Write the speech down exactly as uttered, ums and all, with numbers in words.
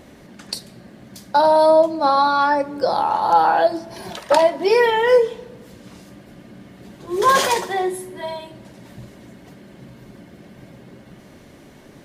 Oh my gosh. Baby, look at this thing.